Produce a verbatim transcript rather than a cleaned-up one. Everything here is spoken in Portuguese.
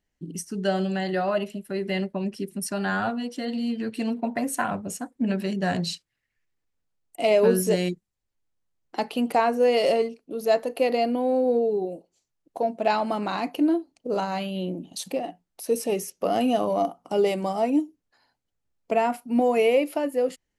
estudando melhor, enfim, foi vendo como que funcionava e que ele viu que não compensava, sabe? Na verdade, É, o Zé, fazer. aqui em casa ele- o Zé tá querendo comprar uma máquina lá em, acho que é, não sei se é Espanha ou a- Alemanha, para moer e fazer o